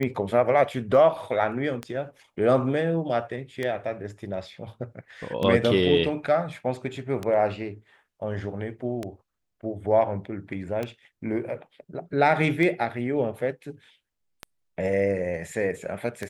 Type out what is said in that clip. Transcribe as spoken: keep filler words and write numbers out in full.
Oui, comme ça, voilà, tu dors la nuit entière. Le lendemain au matin, tu es à ta destination. Mais Ok. dans, pour ton cas, je pense que tu peux voyager en journée pour, pour voir un peu le paysage. Le, euh, l'arrivée à Rio, en fait, eh, c'est, c'est- en fait, c'est